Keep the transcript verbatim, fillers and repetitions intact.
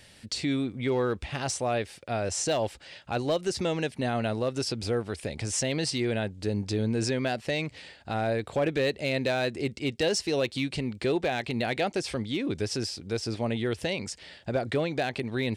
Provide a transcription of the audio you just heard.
to your past life uh, self. I love this moment of now, and I love this observer thing, because same as you, and I've been doing the zoom out thing uh, quite a bit, and uh, it, it does feel like you can go back, and I got this from you. This is this is one of your things about going back and reinforcing